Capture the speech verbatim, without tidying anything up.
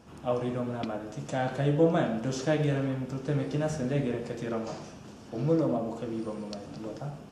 أوريدومنا مالتي كايبو ما دوش كاجر من توت مكينة سندة جرك كثيرا ما وملو ما بكبي بمو ما يتلوتا